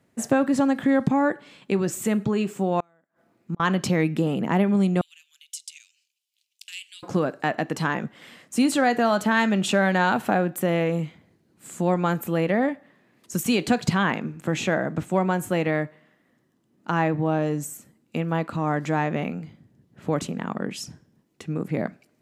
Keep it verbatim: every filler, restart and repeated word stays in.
focus on the career part. It was simply for monetary gain. I didn't really know what I wanted to do. I had no clue at, at, at the time. So I used to write that all the time, and sure enough, I would say four months later. So see, it took time for sure. But four months later, I was in my car driving fourteen hours to move here.